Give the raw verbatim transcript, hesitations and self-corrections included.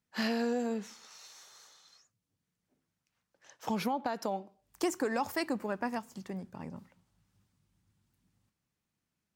euh... Franchement, pas tant. Qu'est-ce que Laure fait que pourrait pas faire Stiltonic, par exemple ?